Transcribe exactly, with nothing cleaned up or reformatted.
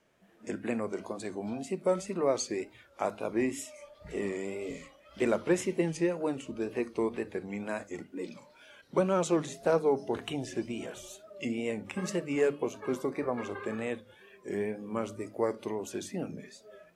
El Pleno del Consejo Municipal si lo hace a través eh, de la Presidencia o en su defecto determina el Pleno. Bueno, ha solicitado por quince días y en quince días por supuesto que vamos a tener eh, más de cuatro sesiones.